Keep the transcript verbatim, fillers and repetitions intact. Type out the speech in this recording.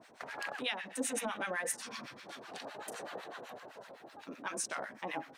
Yeah, this is not memorized. I'm a star, I know.